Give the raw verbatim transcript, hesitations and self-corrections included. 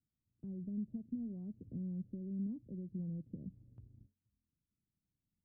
I then checked my watch, and surely enough, it is one oh two.